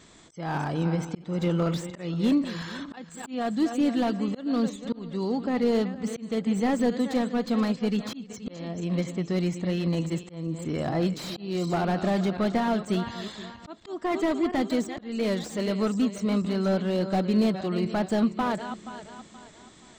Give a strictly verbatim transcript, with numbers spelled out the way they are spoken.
a investitorilor străini. Ați adus ieri la guvern un studiu care sintetizează tot ce ar face mai fericiți pe investitorii străini existenți aici și ar atrage poate alții. Faptul că ați avut acest prilej să le vorbiți membrilor cabinetului față în față